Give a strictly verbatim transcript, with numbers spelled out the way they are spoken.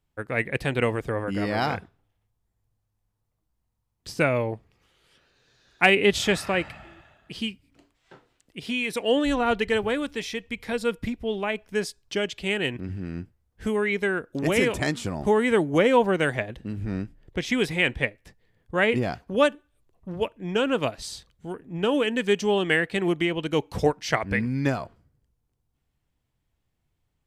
or like attempted overthrow of our government. Yeah. So, I it's just like he he is only allowed to get away with this shit because of people like this Judge Cannon, mm-hmm. who are either way it's intentional, who are either way over their head, mm-hmm. but she was handpicked, right? Yeah. What what? None of us, no individual American would be able to go court shopping. No.